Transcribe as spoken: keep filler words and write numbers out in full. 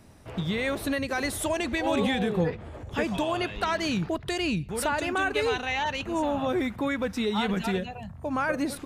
ये उसने निकाली सोनिक बीम और ये देखो भाई दो निपटा दी। वो तेरी सारे मार दे। मार रहा यार। ओ भाई कोई बची है, ये बची है। वो मार दी इसको।